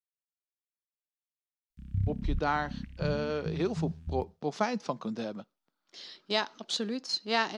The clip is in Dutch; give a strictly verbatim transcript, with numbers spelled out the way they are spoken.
Op je daar uh, heel veel pro- profijt van kunt hebben. Ja, absoluut. Ja,